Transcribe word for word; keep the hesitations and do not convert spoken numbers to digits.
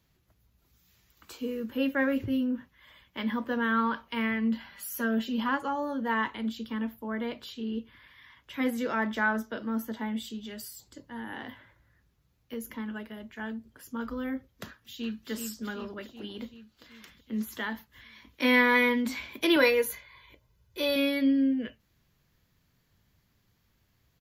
to pay for everything and help them out. And so she has all of that and she can't afford it. She tries to do odd jobs, but most of the time she just uh, is kind of like a drug smuggler. She just she, smuggles she, like she, weed she, she, and stuff. And anyways, in